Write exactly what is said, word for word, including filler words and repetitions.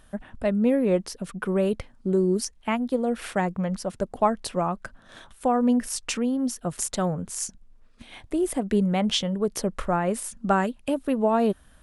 by myriads of great, loose, angular fragments of the quartz rock, forming streams of stones. These have been mentioned with surprise by every voyager.